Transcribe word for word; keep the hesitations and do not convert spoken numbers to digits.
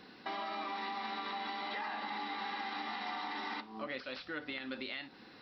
Okay, so I screwed up the end, but the end,